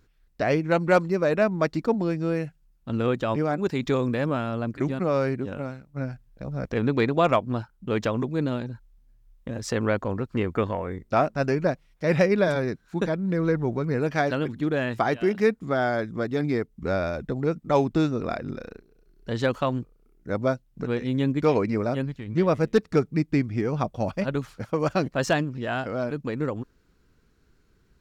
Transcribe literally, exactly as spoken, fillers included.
chạy rầm rầm như vậy đó mà chỉ có mười người. Mình lựa chọn đúng cái thị trường để mà làm kinh doanh. Đúng rồi, đúng dạ. rồi. Đúng rồi. Tiệm nước Mỹ nó quá rộng mà, lựa chọn đúng cái nơi đó. Yeah, xem ra còn rất nhiều cơ hội. Đó, thành đứng là cái đấy là Phú Khánh nêu lên một vấn đề rất hay. Đó là một chủ đề. Phải yeah. khuyến khích và và doanh nghiệp uh, trong nước đầu tư ngược lại là... Tại sao không? Dạ vâng. Vì nhân cái cơ hội nhiều lắm. Cái chuyện nhưng mà phải tích cực đi tìm hiểu, học hỏi. À, đúng. Vâng. Phải sang, dạ, vâng. Nước Mỹ nó rộng.